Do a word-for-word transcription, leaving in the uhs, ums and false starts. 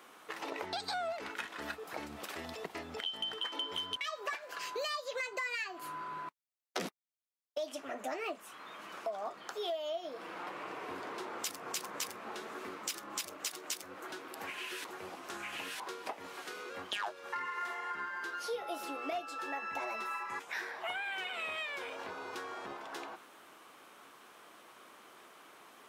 Magic McDonald's. Okay. Here is your Magic McDonald's.